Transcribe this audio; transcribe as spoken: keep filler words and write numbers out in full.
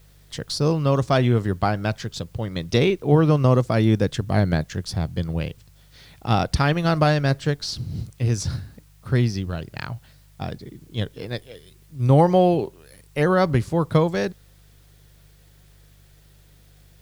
So they'll notify you of your biometrics appointment date, or they'll notify you that your biometrics have been waived. Uh, timing on biometrics is crazy right now. Uh, you know, in a normal era before COVID,